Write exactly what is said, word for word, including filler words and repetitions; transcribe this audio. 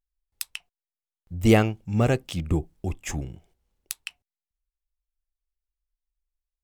Dhiang' marakido ochung'